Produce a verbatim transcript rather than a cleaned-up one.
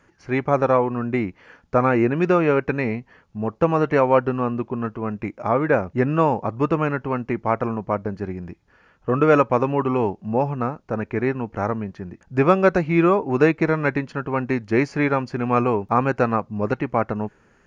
శ్రీపాదరావు నుండి తన ఎనిమిదవ ఏటనే మొట్టమొదటి అవార్డును అందుకున్నటువంటి ఆవిడ ఎన్నో అద్భుతమైనటువంటి పాటలను పాడడం జరిగింది. రెండు వేల పదమూడులో మోహన తన కెరీర్ను ప్రారంభించింది. దివంగత హీరో ఉదయ్ కిరణ్ నటించినటువంటి జై శ్రీరామ్ సినిమాలో ఆమె తన మొదటి పాటను